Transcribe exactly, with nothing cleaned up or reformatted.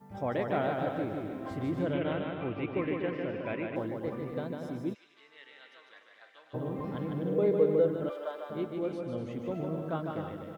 थोड्या काळा खातीर श्रीधरनान कोझिकोडेच्या सरकारी पॉलिटेक्निकांत सिव्हिल इंजिनियरिंगाचो व्याख्यातो म्हणून आनी मुंबय बंदर ट्रस्टांत एक वर्स नवशिको म्हणून काम केलें.